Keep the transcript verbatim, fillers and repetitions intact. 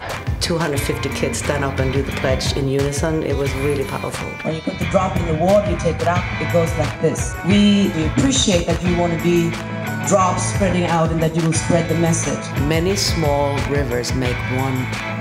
two hundred fifty kids stand up and do the pledge in unison. It was really powerful. When you put the drop in your water, you take it out, it goes like this. We, we appreciate that you want to be drops spreading out and that you will spread the message. Many small rivers make one